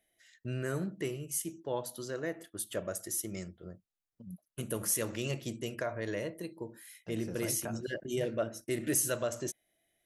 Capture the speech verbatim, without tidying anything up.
não tem-se postos elétricos de abastecimento, né? Então, se alguém aqui tem carro elétrico, Tem que ele ser só em precisa casa. ir, aba- ele precisa abastecer